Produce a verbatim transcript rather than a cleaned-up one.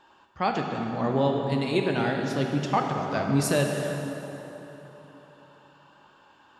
project anymore. Well, in Avanart, it's like we talked about that. And we said,